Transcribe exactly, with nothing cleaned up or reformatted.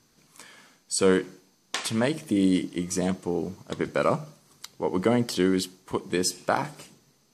So to make the example a bit better, what we're going to do is put this back